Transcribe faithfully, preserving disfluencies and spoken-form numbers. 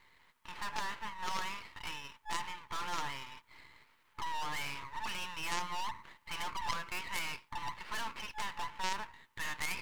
quizás a veces no es eh, tan en tono de, como de bullying, digamos, sino como que es eh, como si fuera un chiste al pasar, pero tenés